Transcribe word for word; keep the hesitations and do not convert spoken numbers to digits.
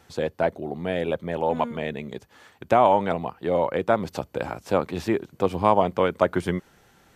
se, että tämä ei kuulu meille, meillä on omat mm. meiningit. Ja tämä on ongelma, joo, ei tämmöistä saa tehdä. Se on, tuo sun havainto tai kysymys